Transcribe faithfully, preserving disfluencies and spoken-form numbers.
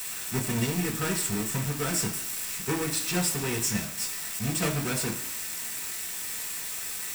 with the Name Your Price tool from Progressive. It works just the way it sounds. You tell Progressive,